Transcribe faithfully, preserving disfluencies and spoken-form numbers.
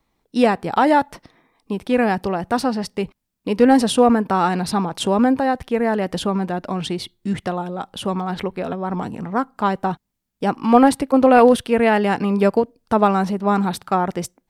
iät ja ajat, niitä kirjoja tulee tasaisesti, niitä yleensä suomentaa aina samat suomentajat. Kirjailijat ja suomentajat on siis yhtä lailla suomalaislukijoille varmaankin rakkaita. Ja monesti kun tulee uusi kirjailija, niin joku tavallaan siitä vanhasta kaartista